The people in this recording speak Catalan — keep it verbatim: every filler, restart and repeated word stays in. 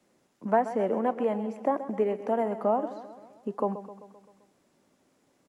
Va ser una pianista, directora de cors i compositora.